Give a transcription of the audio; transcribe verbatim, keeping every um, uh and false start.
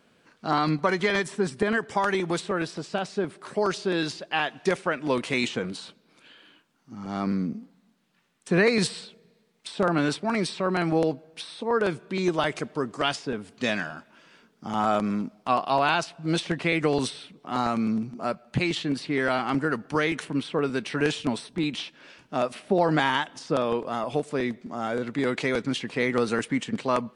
Um, but again, it's this dinner party with sort of successive courses at different locations. Um, today's sermon, this morning's sermon, will sort of be like a progressive dinner. Um, I'll, I'll ask Mister Cagle's um, uh, patience here. I'm going to break from sort of the traditional speech uh, format, so uh, hopefully uh, it'll be okay with Mister Cagle as our speech and club